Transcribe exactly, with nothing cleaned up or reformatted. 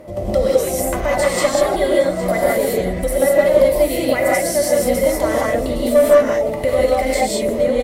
dois. A partir de amanhã, quarta-feira, você vai poder conferir quais as pessoas testaram e informar pelo aplicativo